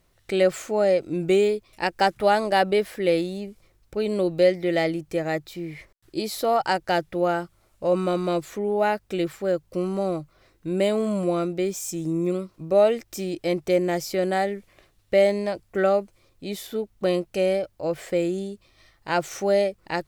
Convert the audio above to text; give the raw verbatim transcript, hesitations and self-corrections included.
Clairefontaine B akatua Ngabe Fleury, prix Nobel de la littérature. Iso akatua o mama flua Clairefontaine Kumon men mwambe si bol ti International Pen Club isu kpenke o fei afue